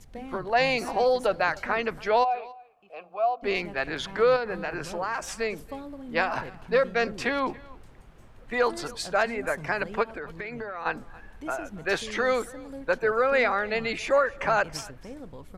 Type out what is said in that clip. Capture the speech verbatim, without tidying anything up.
for laying hold of that kind of joy and well-being that is good and that is lasting. Yeah, there have been two fields of study that kind of put their finger on uh, this truth, that there really aren't any shortcuts